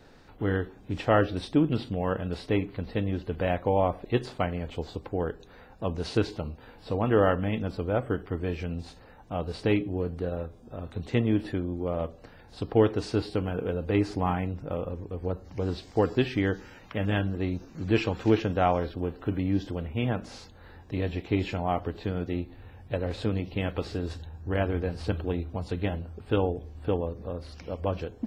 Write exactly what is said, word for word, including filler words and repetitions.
where we charge the students more and the state continues to back off its financial support of the system. So under our maintenance of effort provisions, uh, the state would uh, uh, continue to uh, support the system at, at a baseline of, of what, what is support this year, and then the additional tuition dollars would, could be used to enhance the educational opportunity at our SUNY campuses rather than simply, once again, fill, fill a, a, a budget.